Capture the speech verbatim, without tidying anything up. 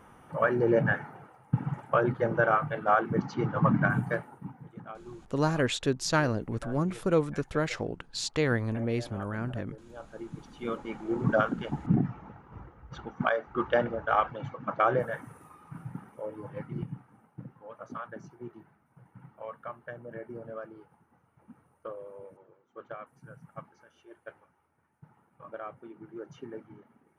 Oil ले लेना है। ऑयल के अंदर आपने लाल मिर्ची नमक डालकर ये आलू। The latter stood silent with one foot over the threshold, staring in amazement around him. हरी मिर्ची और एक नींबू डाल के इसको फाइव टू टेन मिनट आपने इसको पका लेना है और ये रेडी है। बहुत आसान रेसिपी थी और कम टाइम में रेडी होने वाली है, तो सोचा आपके साथ आपके साथ शेयर कर लूँ। तो अगर आपको ये वीडियो अच्छी लगी है